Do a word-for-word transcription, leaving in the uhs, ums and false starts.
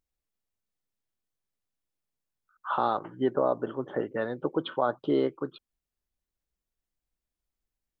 हाँ, ये तो आप बिल्कुल सही कह रहे हैं। तो कुछ वाक्य कुछ